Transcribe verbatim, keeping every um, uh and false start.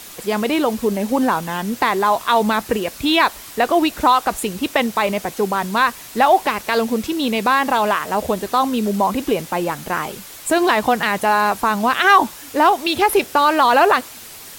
ยังไม่ได้ลงทุนในหุ้นเหล่านั้นแต่เราเอามาเปรียบเทียบแล้วก็วิเคราะห์กับสิ่งที่เป็นไปในปัจจุบันว่าแล้วโอกาสการลงทุนที่มีในบ้านเราล่ะเราควรจะต้องมีมุมมองที่เปลี่ยนไปอย่างไรซึ่งหลายคนอาจจะฟังว่าอ้าวแล้วมีแค่สิบตอนหรอแล้วหลัง